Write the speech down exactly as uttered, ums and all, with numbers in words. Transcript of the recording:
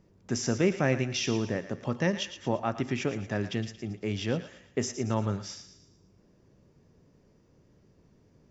The survey findings show that the potential for artificial intelligence in Asia is enormous.